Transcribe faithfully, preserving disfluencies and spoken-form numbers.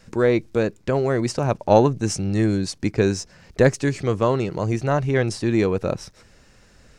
break, but don't worry, we still have all of this news because Dexter Schmavonian, well, he's not here in the studio with us.